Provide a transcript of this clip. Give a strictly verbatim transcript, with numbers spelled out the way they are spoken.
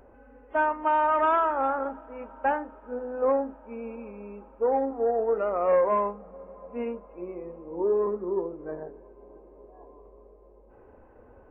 ثمرات فاسلكي سبل ربك ذللا